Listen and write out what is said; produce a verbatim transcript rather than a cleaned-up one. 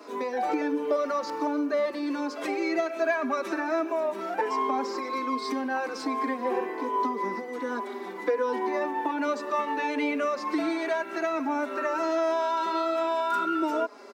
El tiempo nos condena y nos tira tramo a tramo. Es fácil ilusionarse y creer que todo dura, pero el tiempo nos condena y nos tira tramo a tramo.